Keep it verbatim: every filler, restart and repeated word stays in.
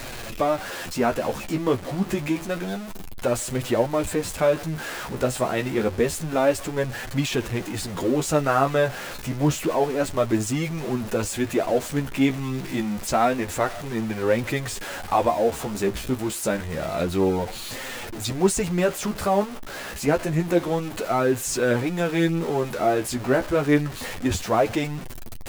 Sie hatte auch immer gute Gegnerinnen, das möchte ich auch mal festhalten, und das war eine ihrer besten Leistungen. Miesha Tate ist ein großer Name, die musst du auch erstmal besiegen, und das wird dir Aufwind geben in Zahlen, in Fakten, in den Rankings, aber auch vom Selbstbewusstsein her. Also sie muss sich mehr zutrauen. Sie hat den Hintergrund als äh, Ringerin und als Grapplerin. Ihr Striking